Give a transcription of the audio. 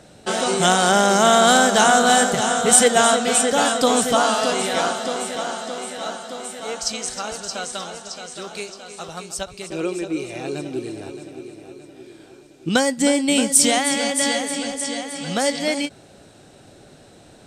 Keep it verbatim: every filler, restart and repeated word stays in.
हाँ दावत इस्लामी का तोहफा। एक चीज खास बताता हूँ जो कि अब हम सब के घरों में भी है अल्हम्दुलिल्लाह। मदनी चैनल मदनी